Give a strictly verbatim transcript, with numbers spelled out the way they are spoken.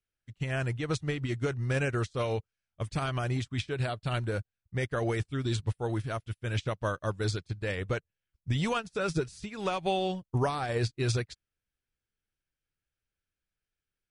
you can, and give us maybe a good minute or so of time on each. We should have time to make our way through these before we have to finish up our, our visit today. But the U N says that sea level rise is ex-